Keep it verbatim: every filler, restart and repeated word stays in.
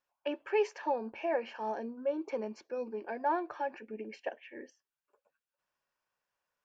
A priest home, parish hall and maintenance building are non-contributing structures.